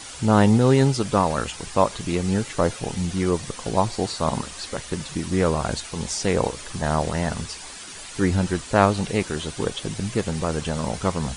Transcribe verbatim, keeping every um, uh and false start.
Nine millions of dollars were thought to be a mere trifle in view of the colossal sum expected to be realized from the sale of canal lands, three hundred thousand acres of which had been given by the general government.